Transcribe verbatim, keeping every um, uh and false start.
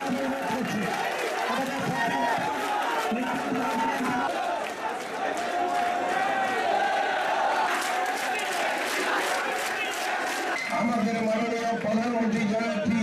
আমাদের মাননীয় প্রধানমন্ত্রী জনাব